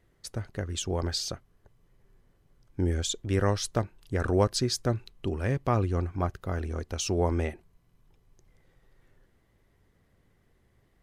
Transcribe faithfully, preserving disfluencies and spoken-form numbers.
kävi Suomessa. Myös Virosta ja Ruotsista tulee paljon matkailijoita Suomeen.